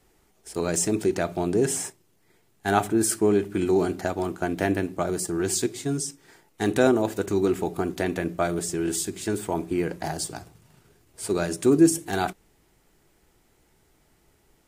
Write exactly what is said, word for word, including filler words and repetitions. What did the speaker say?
So I simply tap on this, and after this scroll it below and tap on content and privacy restrictions and turn off the toggle for content and privacy restrictions from here as well. So guys, do this, and after